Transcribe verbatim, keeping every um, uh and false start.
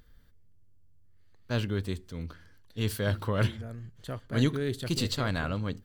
Pezsgőt ittunk. Éjfélkor. Igen, csak pezsgő és csak kicsit sajnálom, hogy